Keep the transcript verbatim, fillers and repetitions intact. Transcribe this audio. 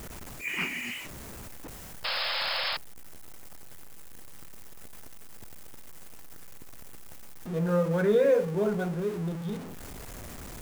என்னோட ஒரே கோல் வந்து இன்னைக்கு